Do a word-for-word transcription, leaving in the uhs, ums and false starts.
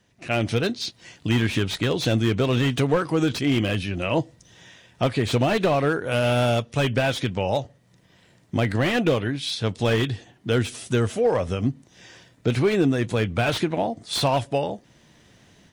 confidence, leadership skills, and the ability to work with a team, as you know. Okay, so my daughter uh, played basketball. My granddaughters have played, there's there are four of them. Between them, they played basketball, softball,